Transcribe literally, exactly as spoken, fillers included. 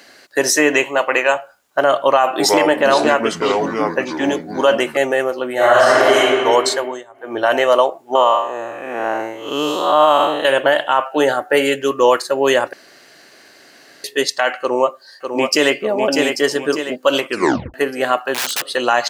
फिर से देखना पड़ेगा, है ना। और आप इसलिए मैं कह रहा हूँ कि आप इसको कंटिन्यू पूरा देखें। मैं मतलब यहाँ से डॉट्स है वो यहाँ पे मिलाने वाला हूँ। वो क्या करना है आपको, यहाँ पे ये जो डॉट्स है वो यहाँ पे इस पे स्टार्ट करूंगा, नीचे लेके नीचे नीचे से फिर ऊपर लेके, फिर यहाँ पे जो सबसे लास्ट